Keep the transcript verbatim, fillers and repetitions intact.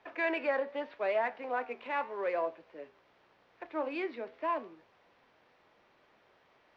I'm going to get it this way, acting like a cavalry officer. After all, he is your son.